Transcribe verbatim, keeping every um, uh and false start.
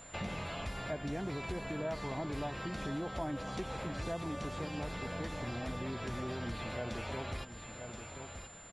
At the end of a fifty lap or one hundred lap feature, you'll find sixty to seventy percent less restriction in one of these than you will in the competitive stroke.